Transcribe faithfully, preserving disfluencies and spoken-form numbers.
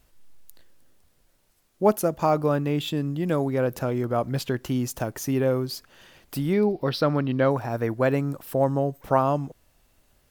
What's up, Hogline Nation? You know we gotta tell you about Mister T's Tuxedos. Do you or someone you know have a wedding, formal, prom,